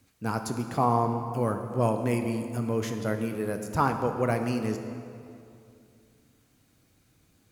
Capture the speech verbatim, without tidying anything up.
not to be calm, or, well, maybe emotions are needed at the time, but what I mean is